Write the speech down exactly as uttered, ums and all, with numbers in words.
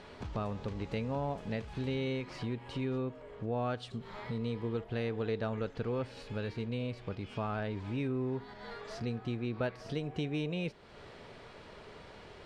Apa untuk ditengok Netflix, YouTube, Watch, ini Google Play boleh download terus pada sini, Spotify, View, Sling T V. But Sling T V ni